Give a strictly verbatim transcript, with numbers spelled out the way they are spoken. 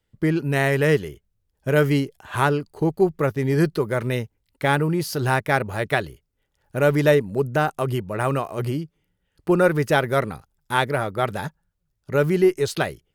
appeal न्यायालयले रवि हाल खोको प्रतिनिधित्व गर्ने कानुनी सल्लाहकार भएकाले रविलाई मुद्दा अघि बढाउनअघि पुनर्विचार गर्न आग्रह गर्दा रविले यसलाई